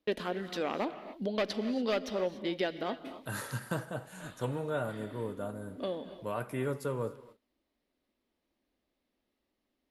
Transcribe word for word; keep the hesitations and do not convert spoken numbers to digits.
다룰 줄 알아? 뭔가 전문가처럼 얘기한다? 전문가는 아니고 나는 어. 뭐 악기 이것저것